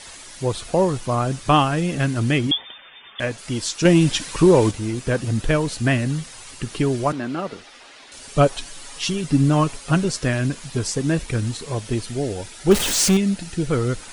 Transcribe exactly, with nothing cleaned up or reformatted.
was horrified by and amazed at the strange cruelty that impels men to kill one another. But she did not understand the significance of this war, which seemed to her